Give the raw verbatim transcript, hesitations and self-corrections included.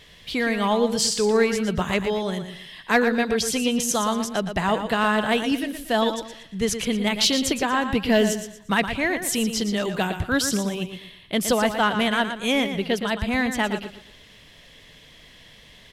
hearing all of the stories in the Bible, and I remember singing songs about God. I even felt this connection to God because my parents seemed to know God personally. And so I thought, man, I'm in because my parents have a